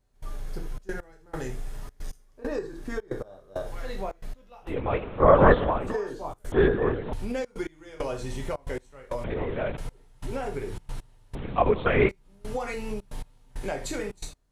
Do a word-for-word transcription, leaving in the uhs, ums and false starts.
to generate money. It is, it's purely about that. Anyway, good luck to you, mate. Cheers. Nobody realises you can't go straight on it. Nobody. I would say one in, no, two in